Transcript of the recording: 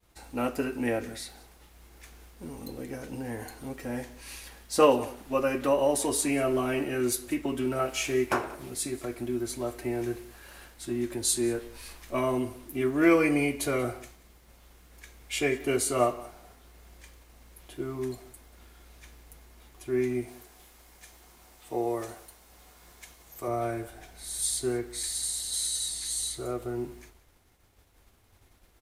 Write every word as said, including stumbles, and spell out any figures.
Not that it matters. What have I got in there? Okay. So what I also see online is people do not shake it. Let's see if I can do this left-handed so you can see it. Um, you really need to shake this up. Two, three, four, five, six, seven,